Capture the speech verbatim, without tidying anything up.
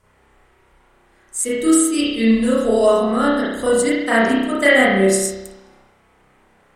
C'est aussi une neurohormone produite par l'hypothalamus.